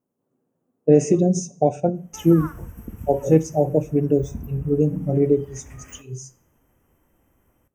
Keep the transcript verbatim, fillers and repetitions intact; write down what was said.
Residents often threw objects out of windows, including holiday Christmas trees.